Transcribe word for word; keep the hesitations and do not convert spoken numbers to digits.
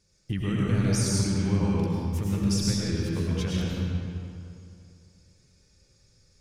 He wrote about a sordid world from the perspective of a gentleman.